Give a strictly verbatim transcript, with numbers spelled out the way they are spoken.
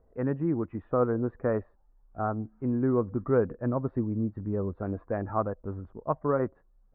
energy, which is solar in this case, um, in lieu of the grid. And obviously we need to be able to understand how that business will operate,